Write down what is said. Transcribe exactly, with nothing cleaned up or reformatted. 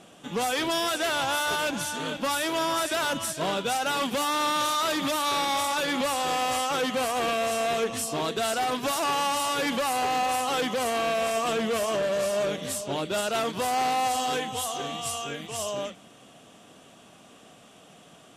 وای مادر وای مادر مادرم وای وای وای وای مادرم وای وای وای وای مادرم وای وای وای